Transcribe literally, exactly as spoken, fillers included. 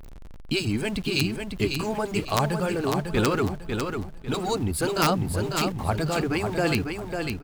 ఈ ఈవెంట్కి ఈవెంట్కి ఎక్కువ మంది ఆటగాళ్లను పిలవరు పిలవరు నువ్వు నిజంగా నిజంగా ఆటగాడివై ఉండాలి ఉండాలి